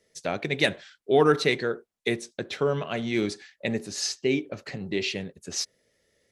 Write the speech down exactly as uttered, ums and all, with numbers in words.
stuck. And again, order taker, it's a term I use, and it's a state of condition. It's a